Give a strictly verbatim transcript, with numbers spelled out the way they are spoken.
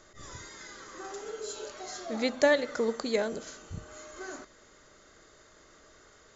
виталик лукьянов